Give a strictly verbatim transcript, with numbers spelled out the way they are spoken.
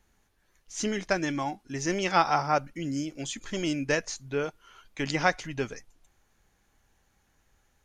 Simultanément, les Émirats arabes unis ont supprimé une dette de que l'Irak lui devait.